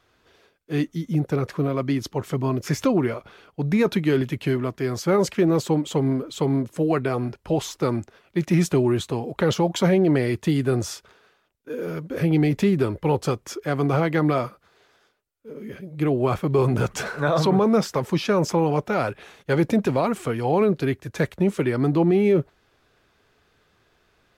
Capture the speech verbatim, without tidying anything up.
i internationella bilsportförbundets historia. Och det tycker jag är lite kul att det är en svensk kvinna som, som, som får den posten lite historiskt då, och kanske också hänger med i tidens eh, hänger med i tiden på något sätt. Även det här gamla eh, gråa förbundet ja. som man nästan får känslan av att det är. Jag vet inte varför, jag har inte riktigt täckning för det, men de är ju